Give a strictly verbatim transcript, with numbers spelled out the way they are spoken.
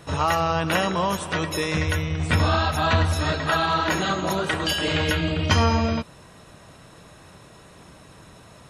नमोस्तुते स्वाहा स्वधा नमोस्तुते।